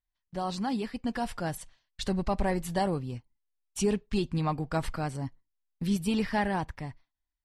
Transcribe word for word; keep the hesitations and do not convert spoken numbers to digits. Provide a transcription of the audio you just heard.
Должна ехать на Кавказ, чтобы поправить здоровье. Терпеть не могу Кавказа. Везде лихорадка.